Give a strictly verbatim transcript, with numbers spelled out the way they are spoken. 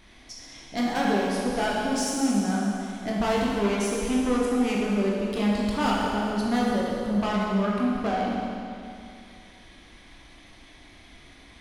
And others, without his seeing them, and by degrees the people of the neighborhood began to talk about his method of combining work and play.